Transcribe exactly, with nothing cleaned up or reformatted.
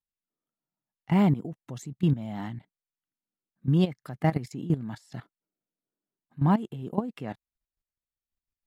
Ääni upposi pimeään. Miekka tärisi ilmassa. Mai ei oikeasti